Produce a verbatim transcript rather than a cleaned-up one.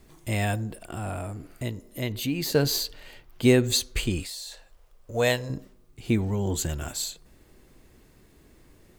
And um, and and Jesus gives peace when he rules in us.